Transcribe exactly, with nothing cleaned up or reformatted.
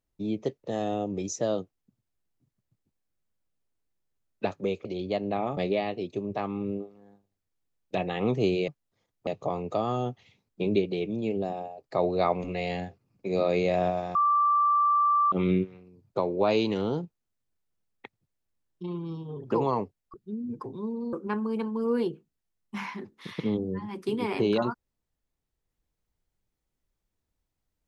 Di tích uh, Mỹ Sơn. Đặc biệt cái địa danh đó. Ngoài ra thì trung tâm Đà Nẵng thì còn có những địa điểm như là cầu Gồng nè, rồi uh, um, cầu Quay nữa. Ừ, đúng cũng, không? Cũng, cũng được năm mươi năm mươi. Ừ. Là chuyến này thì em có